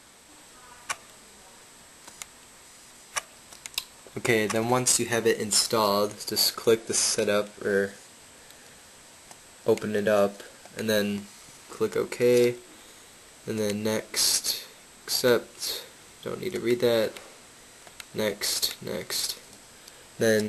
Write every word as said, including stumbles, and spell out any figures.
Okay, then once you have it installed, just click the setup or open it up, and then click OK, and then next, accept, don't need to read that, next, next, then